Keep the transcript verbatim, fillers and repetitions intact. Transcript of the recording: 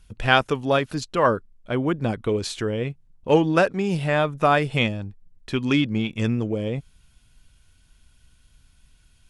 The path of life is dark, I would not go astray. O let me have thy hand to lead me in the way.